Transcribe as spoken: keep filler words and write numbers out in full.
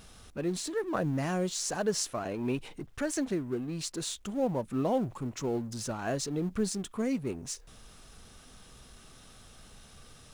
But instead of my marriage satisfying me, it presently released a storm of long-controlled desires and imprisoned cravings.